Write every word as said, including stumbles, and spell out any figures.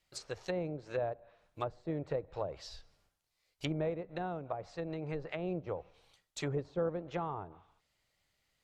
the things that must soon take place. He made it known by sending his angel to his servant John,